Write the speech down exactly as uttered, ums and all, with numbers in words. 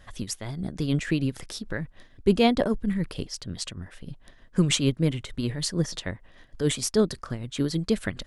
Matthews then, at the entreaty of the keeper, began to open her case to Mister Murphy, whom she admitted to be her solicitor, though she still declared she was indifferent